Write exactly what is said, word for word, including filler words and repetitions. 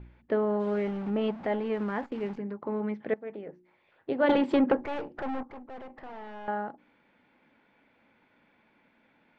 el metal y demás siguen siendo como mis preferidos. Igual y siento que como que para cada